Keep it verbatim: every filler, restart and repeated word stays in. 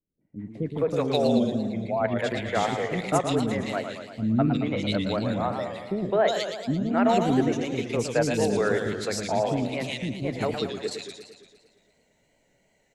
He puts a whole, you can watch every shot there. It's not within like a minute of when they're on there. But not only do they make it so accessible where it's like all, you can't, you can't help but just